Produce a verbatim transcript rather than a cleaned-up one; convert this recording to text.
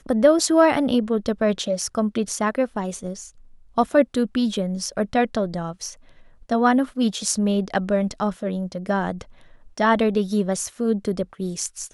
But those who are unable to purchase complete sacrifices offer two pigeons or turtle doves, the one of which is made a burnt offering to God, the other they give as food to the priests.